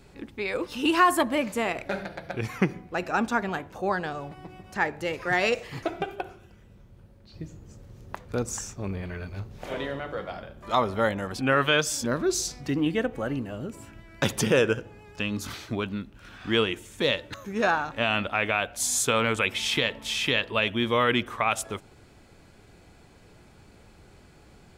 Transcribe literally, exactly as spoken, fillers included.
view. He has a big dick. Like, I'm talking like porno type dick, right? Jesus. That's on the internet now. What do you remember about it? I was very nervous. Nervous? Nervous? Didn't you get a bloody nose? I did. Things wouldn't really fit. Yeah. And I got so, and I was like, shit, shit. Like, we've already crossed the